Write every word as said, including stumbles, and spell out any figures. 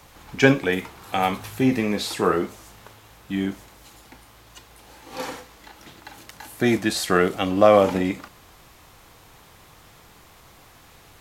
gently um, feeding this through, you feed this through and lower the